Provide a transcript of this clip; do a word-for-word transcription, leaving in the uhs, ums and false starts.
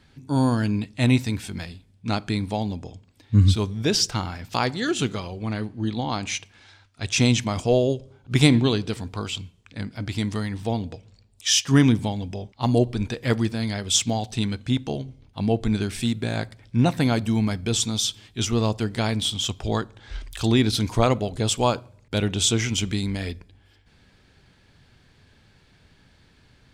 earn anything for me, not being vulnerable. Mm-hmm. So this time, five years ago, when I relaunched, I changed my whole, became really a different person, and I became very vulnerable, extremely vulnerable. I'm open to everything. I have a small team of people. I'm open to their feedback. Nothing I do in my business is without their guidance and support. Khalid, it's incredible. Guess what? Better decisions are being made.